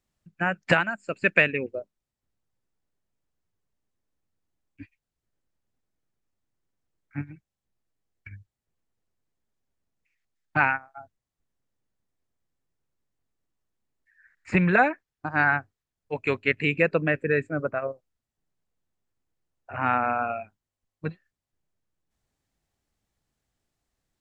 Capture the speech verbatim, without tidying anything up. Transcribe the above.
ना जाना सबसे पहले होगा। हम्म, हाँ। शिमला। हाँ। ओके ओके ठीक है, तो मैं फिर इसमें बताओ। हाँ। मुझे